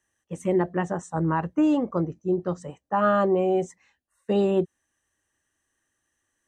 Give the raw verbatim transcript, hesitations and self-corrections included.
que sea en la Plaza San Martín, con distintos estanes, ferias.